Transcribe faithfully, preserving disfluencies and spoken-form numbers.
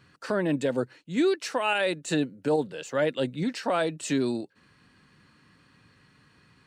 current endeavor, you tried to build this, right? Like you tried to